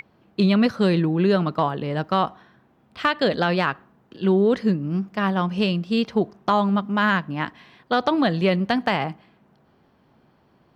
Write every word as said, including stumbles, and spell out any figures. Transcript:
อิงยังไม่เคยรู้เรื่องมาก่อนเลยแล้วก็ถ้าเกิดเราอยากรู้ถึงการร้องเพลงที่ถูกต้องมากๆเนี้ยเราต้องเหมือนเรียนตั้งแต่